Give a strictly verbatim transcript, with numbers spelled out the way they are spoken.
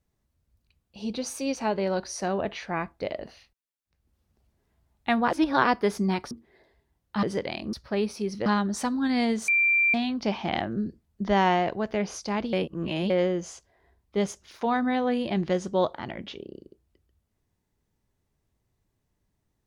he just sees how they look so attractive. And why is he at this next visiting place he's visiting? Um, someone is saying to him that what they're studying is this formerly invisible energy.